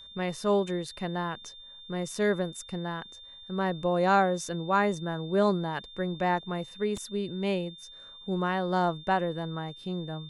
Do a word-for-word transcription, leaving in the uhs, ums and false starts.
My soldiers cannot, my servants cannot, and my boyars and wise men will not bring back my three sweet maids, whom I love better than my kingdom.